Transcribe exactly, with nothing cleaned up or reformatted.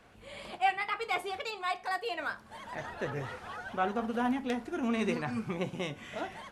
ඒ වුණාට අපි දැසියකට ඉන්වයිට් කරලා තියෙනවා. ඇත්තද? බලු කපුටු දාහනයක් ලෑස්ති කරමු නේද එහෙනම්? මේ